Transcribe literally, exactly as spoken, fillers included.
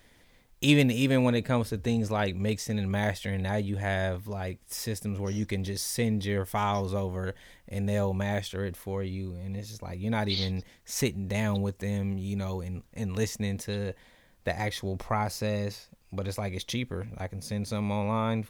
even even when it comes to things like mixing and mastering, now you have like systems where you can just send your files over and they'll master it for you. And it's just like you're not even sitting down with them, you know, and, and listening to the actual process. But it's like it's cheaper. I can send something online